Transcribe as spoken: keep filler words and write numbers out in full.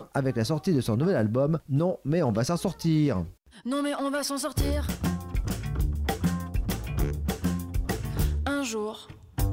avec la sortie de son nouvel album « Non mais on va s'en sortir ». Non mais on va s'en sortir. Un jour.